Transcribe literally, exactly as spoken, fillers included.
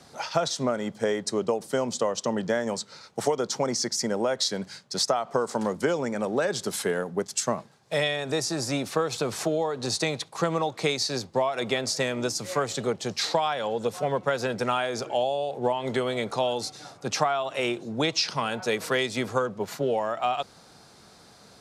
hush money paid to adult film star Stormy Daniels before the twenty sixteen election to stop her from revealing an alleged affair with Trump. And this is the first of four distinct criminal cases brought against him. This is the first to go to trial. The former president denies all wrongdoing and calls the trial a witch hunt, a phrase you've heard before. Uh